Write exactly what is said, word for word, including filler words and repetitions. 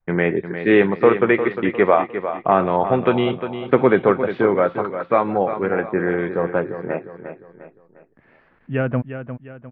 有名ですし、まあ、ソルトレイクシティ行けば、あの、本当にそこで取れた塩がたくさんもう植えられている状態ですね。いや、でも、いや、でも、いや、でも、